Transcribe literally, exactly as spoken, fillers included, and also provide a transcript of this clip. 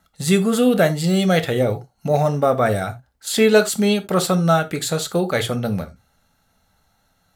जिगुजौ दाइनजिनै मायथाइयाव महन बाबाआ श्री लक्ष्मी प्रसन्ना पिक्चार्सखौ गायसनदोंमोन।